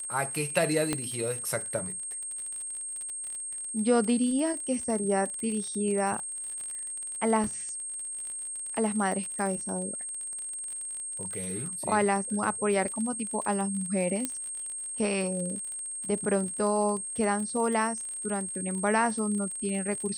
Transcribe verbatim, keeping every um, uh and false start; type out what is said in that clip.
¿A qué estaría dirigido exactamente? Yo diría que estaría dirigida a las, a las madres cabeza de hogar Ok, o a sí. las mu- apoyar como tipo a las mujeres que de pronto quedan solas durante un embarazo, no tienen recursos